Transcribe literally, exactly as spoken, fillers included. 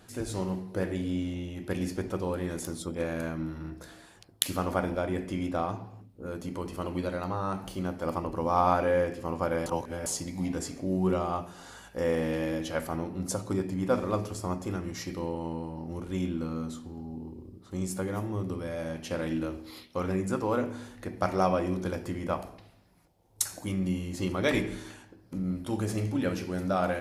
Queste sono per, i- per gli spettatori, nel senso che mh, ti fanno fare varie attività, eh, tipo ti fanno guidare la macchina, te la fanno provare, ti fanno fare corsi di guida sicura, eh, cioè fanno un sacco di attività. Tra l'altro stamattina mi è uscito un reel su, su Instagram dove c'era il- l'organizzatore che parlava di tutte le attività. Quindi sì, magari mh, tu che sei in Puglia ci puoi andare